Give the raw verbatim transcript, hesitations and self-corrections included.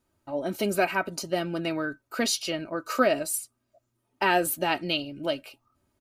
and things that happened to them when they were Christian or Chris as that name. Like,